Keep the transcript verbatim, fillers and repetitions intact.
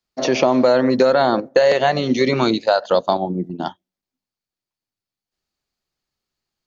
چشام برمیدارم دقیقا اینجوری محیط اطرافمو میبینم.